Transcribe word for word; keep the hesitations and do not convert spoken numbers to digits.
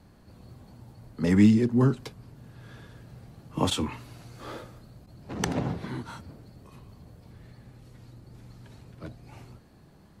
Maybe it worked. Awesome. But